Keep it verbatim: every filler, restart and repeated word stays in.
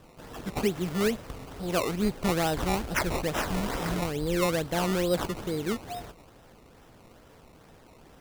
icyo gihe uba uritabaza asosiyasiyo y'abadamu b'abashoferi